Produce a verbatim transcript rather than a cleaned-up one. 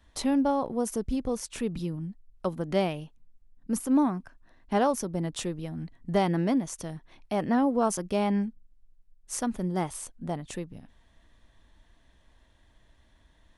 Turnbull was the People's Tribune of the day. Mister Monk had also been a tribune, then a minister, and now was again something less than a tribune.